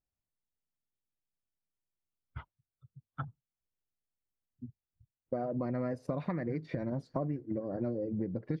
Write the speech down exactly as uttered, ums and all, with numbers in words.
فما انا الصراحه ما لقيتش، يعني انا اصحابي اللي هو انا بكتشف